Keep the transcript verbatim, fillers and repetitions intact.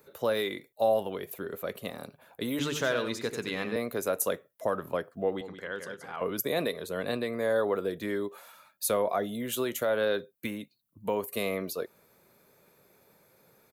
play all the way through if I can. I usually, usually try to at least get to the ending because that's like part of like what we compare. It's like how was the ending? Is there an ending there? What do they do? So I usually try to beat both games like